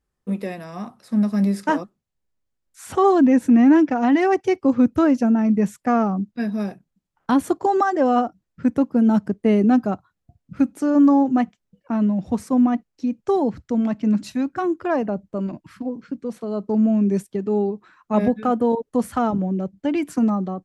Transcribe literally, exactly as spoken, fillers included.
みたいな、そんな感じですあ、か？そうですね。なんかあれは結構太いじゃないですか。はいはい。あそこまでは太くなくて、なんか普通の巻き、あの細巻きと太巻きの中間くらいだったの、ふ太さだと思うんですけど、アボカえードとサーモンだったり、ツナだっ